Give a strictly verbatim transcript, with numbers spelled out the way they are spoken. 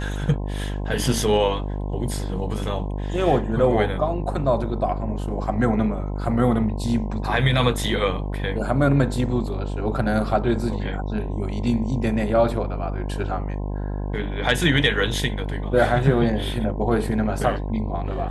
还是说猴子？我不知道，因为我觉得我刚困到这个岛上的时候，还没有那么还没有那么饥不还没那么饥饿 ，OK， 还没有那么饥不择食，我可能还对自己还是有一定一点点要求的吧，对吃上面。对对对，还是有一点人性的，对吗？对，还是有点人性的，不会去那么丧心病狂，对吧？